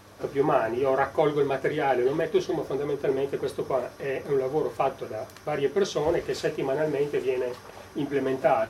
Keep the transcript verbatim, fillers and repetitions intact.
a più mani. Io raccolgo il materiale, lo metto su, ma fondamentalmente questo qua è un lavoro fatto da varie persone che settimanalmente viene implementato.